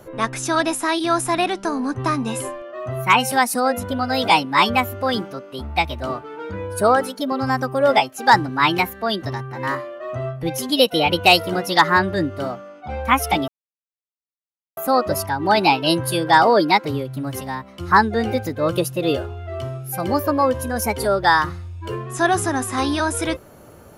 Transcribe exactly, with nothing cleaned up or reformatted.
楽勝で採用されると思ったんです。最初は正直者以外マイナスポイントって言ったけど、正直者なところが一番のマイナスポイントだったな。ブチギレてやりたい気持ちが半分と、確かにそうとしか思えない連中が多いなという気持ちが半分ずつ同居してるよ。そもそもうちの社長がそろそろ採用する